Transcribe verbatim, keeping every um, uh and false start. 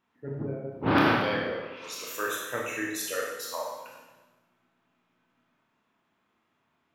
Tobago was the first country to start this holiday.